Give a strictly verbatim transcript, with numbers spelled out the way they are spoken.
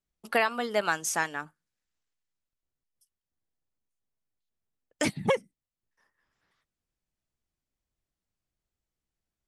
Scramble de manzana.